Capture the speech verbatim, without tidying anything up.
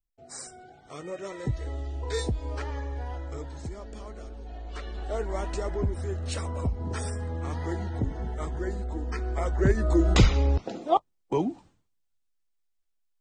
Another legend. Hey, powder. And what you want to say, Chaba? Agree, agree, agree, agree.